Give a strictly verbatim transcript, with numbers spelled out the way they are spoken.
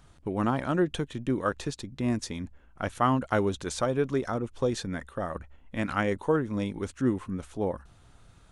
but when I undertook to do artistic dancing, I found I was decidedly out of place in that crowd, and I accordingly withdrew from the floor.